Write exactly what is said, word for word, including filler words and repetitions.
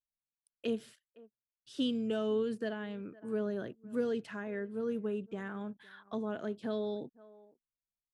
if he knows that I'm really, like, really tired, really weighed down, a lot like, he'll